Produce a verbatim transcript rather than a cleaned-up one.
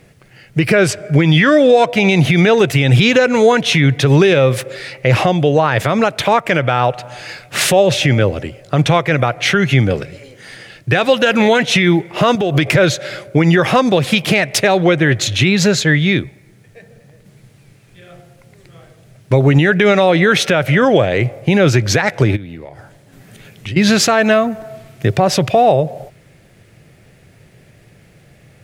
Because when you're walking in humility, and he doesn't want you to live a humble life. I'm not talking about false humility. I'm talking about true humility. Devil doesn't want you humble because when you're humble, he can't tell whether it's Jesus or you. But when you're doing all your stuff your way, he knows exactly who you are. Jesus I know, the Apostle Paul,